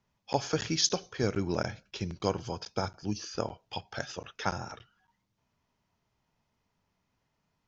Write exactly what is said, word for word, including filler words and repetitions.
Hoffech chi stopio rywle cyn gorfod dadlwytho popeth o'r car?